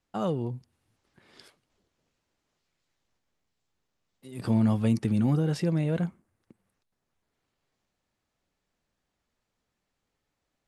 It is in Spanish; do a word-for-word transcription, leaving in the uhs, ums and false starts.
Oh, y como unos veinte minutos, ahora sí, o media hora.